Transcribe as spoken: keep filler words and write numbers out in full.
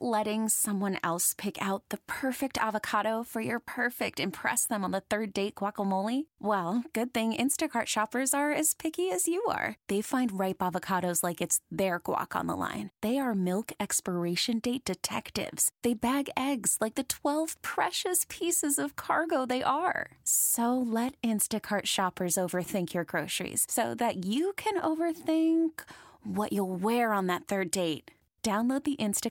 letting someone else pick out the perfect avocado for your perfect impress them on the third date guacamole? Well, good thing Instacart shoppers are as picky as you are. They find ripe avocados like it's their guac on the line. They are milk expiration date detectives. They bag eggs like the twelve precious pieces of cargo they are. So let Instacart shoppers overthink your groceries so that you can overthink what you'll wear on that third date. Download the Instacart